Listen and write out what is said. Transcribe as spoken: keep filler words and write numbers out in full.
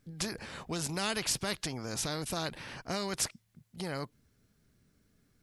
d- was not expecting this. I thought, oh, it's, you know,